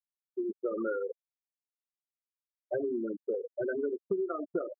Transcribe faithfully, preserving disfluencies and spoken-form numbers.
from uh, anyone. So, and I'm going to put it on top.